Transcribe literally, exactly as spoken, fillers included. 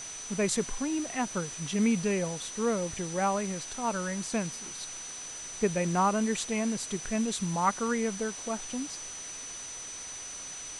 With a supreme effort, Jimmie Dale strove to rally his tottering senses. Did they not understand the stupendous mockery of their questions?